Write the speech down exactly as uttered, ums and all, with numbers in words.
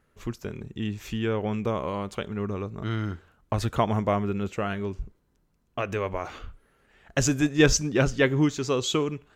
fuldstændig i fire runder og tre minutter eller sådan noget. Mm. Og så kommer han bare med den der triangle. Og det var bare... Altså, det, jeg, jeg, jeg kan huske, jeg sad og så den,